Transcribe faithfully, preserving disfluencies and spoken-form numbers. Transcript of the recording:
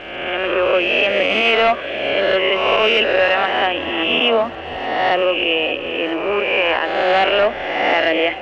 bienvenido. Hoy el programa está en vivo, algo que el urge ayudarlo, la realidad